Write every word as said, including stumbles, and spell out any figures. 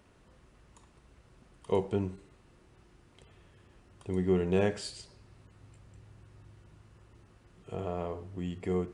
open, then we go to next, uh, we go